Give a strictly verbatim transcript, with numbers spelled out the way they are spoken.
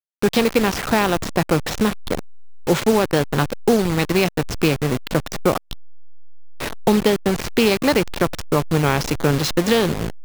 då kan det finnas skäl att steppa upp snacket och få dejten att omedvetet spegla ditt kroppsspråk. Om dejten speglar ditt kroppsspråk med några sekunders fördröjning